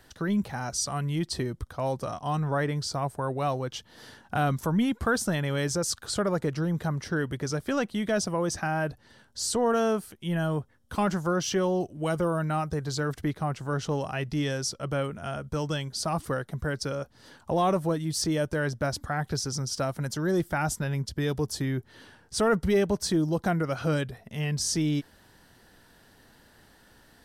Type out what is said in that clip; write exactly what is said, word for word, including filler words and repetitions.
screencasts on YouTube called uh, On Writing Software Well, which um, for me personally anyways, that's sort of like a dream come true, because I feel like you guys have always had sort of, you know, controversial, whether or not they deserve to be controversial, ideas about uh, building software compared to a lot of what you see out there as best practices and stuff. And it's really fascinating to be able to sort of be able to look under the hood and see